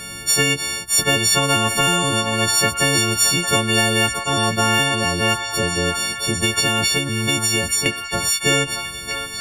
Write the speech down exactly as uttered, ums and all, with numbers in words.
C'est, c'est le son d'un phare, c'était aussi comme l'alerte en bas, l'alerte de qui déclenche une médiatique parce que